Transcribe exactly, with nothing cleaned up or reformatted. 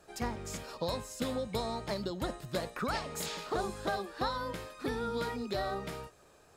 tacks, also a ball and a whip that cracks. Ho, ho, ho, who wouldn't go?